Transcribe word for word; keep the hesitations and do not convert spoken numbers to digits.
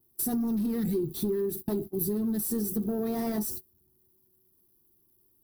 Someone here who cures people's illnesses, the boy asked.